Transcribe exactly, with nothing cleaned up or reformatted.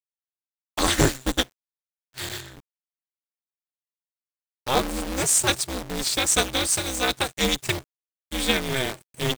Abi ne saçma bir iş ya. Sen dört sene zaten eğitim üzerine eğitim